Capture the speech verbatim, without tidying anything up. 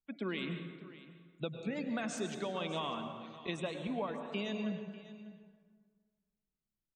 Three, the big message going on is that you are in